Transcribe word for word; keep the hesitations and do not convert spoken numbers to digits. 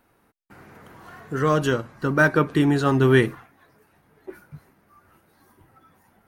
Roger, the backup team is on the way.